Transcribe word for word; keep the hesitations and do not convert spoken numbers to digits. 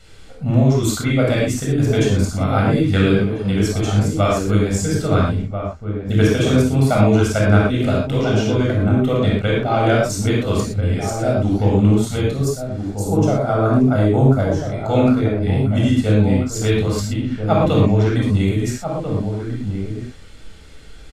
môžu skrývať aj isté nebezpečenstva a nie len nebezpečenstva spojené s cestovaním. Nebezpečenstvom sa môže stať napríklad to, že človek vnútorne prepája svetosť miesta, duchovnú svetosť, s očakávaním aj vonkajšej, konkrétnej, viditeľnej svetosti a potom môže byť niekedy